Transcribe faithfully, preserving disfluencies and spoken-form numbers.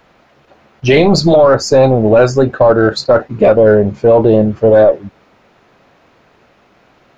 James Morrison and Leslie Carter stuck together and filled in for that.